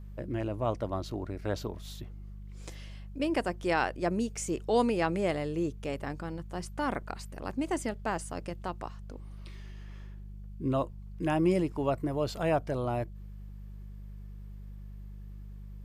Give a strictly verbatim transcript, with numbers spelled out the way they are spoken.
meille valtavan suuri resurssi. Minkä takia ja miksi omia mielenliikkeitään kannattaisi tarkastella? Että mitä siellä päässä oikein tapahtuu? No nämä mielikuvat, ne vois ajatella, että